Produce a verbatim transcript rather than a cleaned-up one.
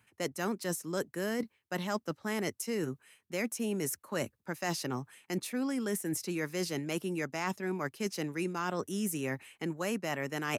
that don't just look good, but help the planet too. Their team is quick, professional, and truly listens to your vision, making your bathroom or kitchen remodel easier and way better than I